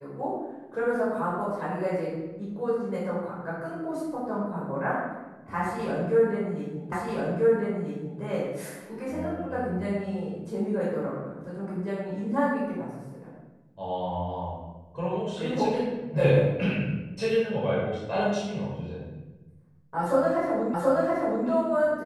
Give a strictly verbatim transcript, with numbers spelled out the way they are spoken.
되고, 그러면서 과거 자기가 이제 잊고 지냈던 과거, 끊고 싶었던 과거랑 다시 연결되는 얘기, 다시 연결되는 얘기인데 그게 생각보다 굉장히 재미가 있더라고요. 그래서 좀 굉장히 인상 깊게 봤었어요. 어, 그럼 혹시 그리고 책, 읽, 거기 네, 네. 책 읽는 거 말고 혹시 다른 취미는 없으세요? 아 저는 사실 운, 아, 저는 사실 운동은